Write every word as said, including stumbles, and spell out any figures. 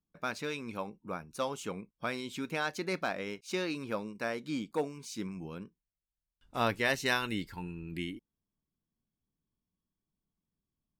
百小英雄乱走熊，欢迎收听这礼拜的小英雄台语讲新闻。啊，今日是二零二